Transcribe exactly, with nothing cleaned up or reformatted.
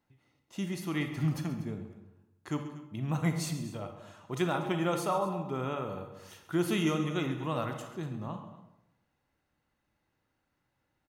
티비 소리 등등등 급 민망해집니다. 어제 남편이랑 싸웠는데 그래서 이 언니가 일부러 나를 초대했나?